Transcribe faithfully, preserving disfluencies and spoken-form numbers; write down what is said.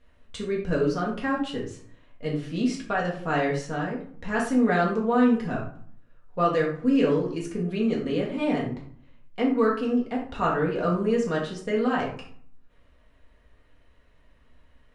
to repose on couches and feast by the fireside, passing round the wine cup, while their wheel is conveniently at hand, and working at pottery only as much as they like.